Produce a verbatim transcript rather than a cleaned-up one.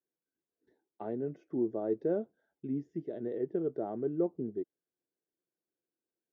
Einen Stuhl weiter ließ sich eine ältere Dame Locken wickeln.